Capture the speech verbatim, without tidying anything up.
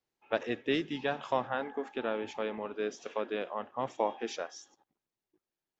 و عده‌ای دیگر خواهند گفت که روشهای مورد استفاده آنها فاحش است.